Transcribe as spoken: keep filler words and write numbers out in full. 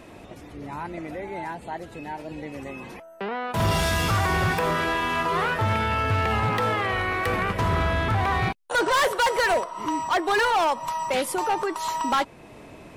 यहाँ नहीं मिलेगी, यहाँ सारी चुनारबंदी मिलेंगी। बकवास बंद करो और बोलो पैसों का कुछ बात।